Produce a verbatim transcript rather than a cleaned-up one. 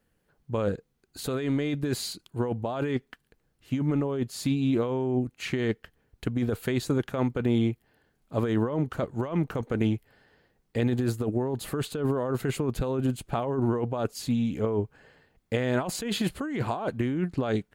But so they made this robotic humanoid C E O chick to be the face of the company, of a rum, co- rum company, and it is the world's first ever artificial intelligence powered robot C E O. And I'll say she's pretty hot, dude. Like,